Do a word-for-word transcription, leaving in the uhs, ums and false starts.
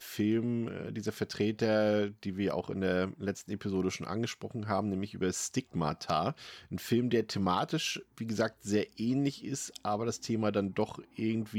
Film, äh, dieser Vertreter, die wir auch in der letzten Episode schon angesprochen haben, nämlich über Stigmata. Ein Film, der thematisch, wie gesagt, sehr ähnlich ist, aber das Thema dann doch irgendwie